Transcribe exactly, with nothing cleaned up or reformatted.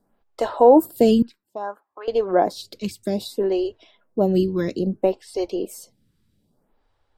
The whole thing felt really rushed, especially when we were in big cities.